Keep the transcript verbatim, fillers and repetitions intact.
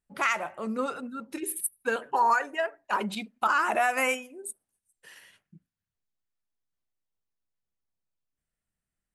Cara, o nu- nutrição, olha, tá de parabéns.